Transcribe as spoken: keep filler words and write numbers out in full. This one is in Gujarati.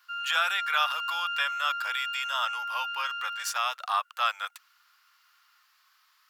જ્યારે ગ્રાહકો તેમના ખરીદીના અનુભવ પર પ્રતિસાદ આપતા નથી